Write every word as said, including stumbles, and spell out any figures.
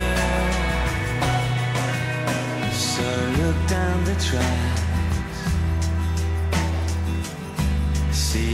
So look down the track.